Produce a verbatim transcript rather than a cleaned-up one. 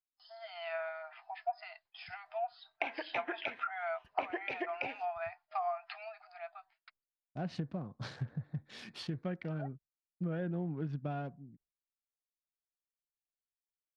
qui et euh, franchement c'est, je pense, qui est en plus le plus euh, connu dans le monde en vrai. Enfin, tout le monde écoute de la pop. Ah, je sais pas. Hein. Je sais pas quand même. Ouais, non, c'est pas.